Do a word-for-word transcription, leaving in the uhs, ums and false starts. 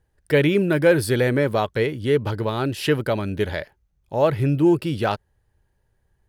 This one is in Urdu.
کریم نگر ضلع میں واقع یہ بھگوان شیو کا مندر ہے اور ہندؤوں کی یات